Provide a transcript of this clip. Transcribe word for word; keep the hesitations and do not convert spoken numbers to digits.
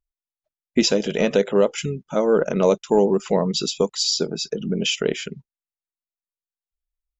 He cited anti-corruption, power and electoral reforms as focuses of his administration.